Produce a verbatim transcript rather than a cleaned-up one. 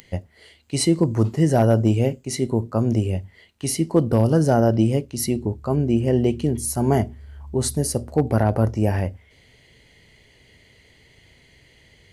है, किसी को बुद्धि ज़्यादा दी है, किसी को कम दी है, किसी को दौलत ज़्यादा दी है, किसी को कम दी है, लेकिन समय उसने सबको बराबर दिया है।